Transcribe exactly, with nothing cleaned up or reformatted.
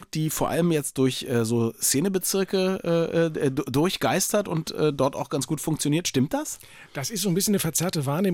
die vor allem jetzt durch äh, so Szenebezirke äh, durchgeistert und äh, dort auch ganz gut funktioniert. Stimmt das? Das ist so ein bisschen eine verzerrte Wahrnehmung.